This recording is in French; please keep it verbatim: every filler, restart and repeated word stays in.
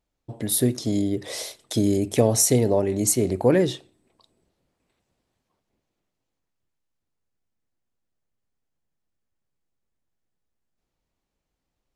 exemple, ceux qui, qui, qui enseignent dans les lycées et les collèges.